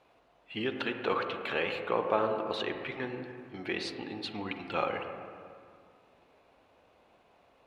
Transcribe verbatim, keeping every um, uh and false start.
Hier tritt auch die Kraichgaubahn aus Eppingen im Westen ins Muldental.